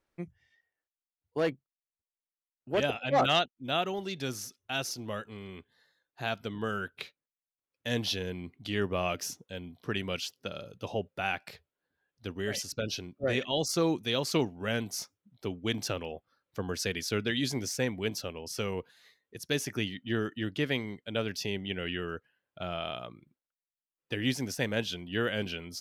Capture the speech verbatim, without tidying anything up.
Like, what? Yeah, and not not only does Aston Martin have the Merc engine, gearbox, and pretty much the the whole back, the rear right. suspension. Right. They also they also rent the wind tunnel from Mercedes, so they're using the same wind tunnel. So it's basically you're you're giving another team, you know, your um, they're using the same engine, your engines,